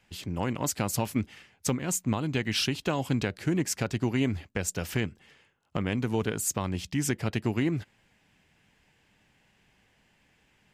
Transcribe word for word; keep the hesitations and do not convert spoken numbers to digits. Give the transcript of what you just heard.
Neun Oscars hoffen. Zum ersten Mal in der Geschichte auch in der Königskategorie Bester Film. Am Ende wurde es zwar nicht diese Kategorie,